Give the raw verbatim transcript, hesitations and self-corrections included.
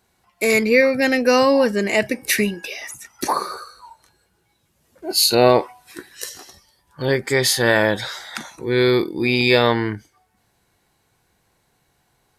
And here we're gonna go with an epic train death. So, like I said, we we um